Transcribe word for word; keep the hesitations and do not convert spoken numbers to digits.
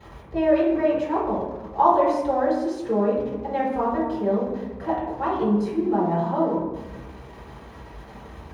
They are in great trouble, all their stores destroyed, and their father killed, cut quite in two by a hoe.